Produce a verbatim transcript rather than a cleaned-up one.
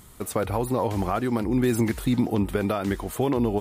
zweitausender auch im Radio mein Unwesen getrieben und wenn da ein Mikrofon und eine